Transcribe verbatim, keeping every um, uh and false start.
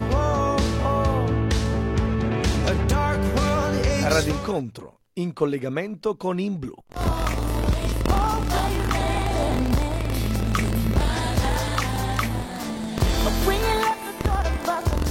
Radioincontro, in collegamento con In Blu.